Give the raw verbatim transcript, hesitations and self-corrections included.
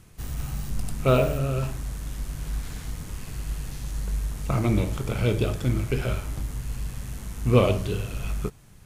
فعملنا القطعة هذه أعطينا بها بعد